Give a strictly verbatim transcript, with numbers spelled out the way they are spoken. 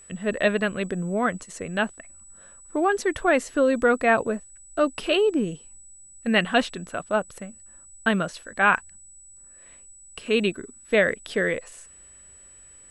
and had evidently been warned to say nothing, for once or twice Philly broke out with, "Oh, Katie," and then hushed himself up, saying, "I most forgot." Katie grew very curious.